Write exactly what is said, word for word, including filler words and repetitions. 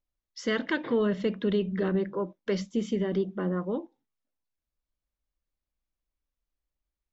Zeharkako efekturik gabeko pestizidarik badago?